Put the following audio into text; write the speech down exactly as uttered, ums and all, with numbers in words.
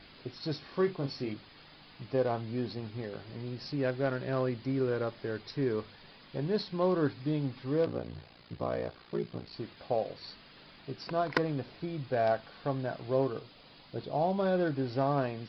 It's just frequency that I'm using here. And you see I've got an L E D lit up there too. And this motor is being driven by a frequency pulse. It's not getting the feedback from that rotor. Which all my other designs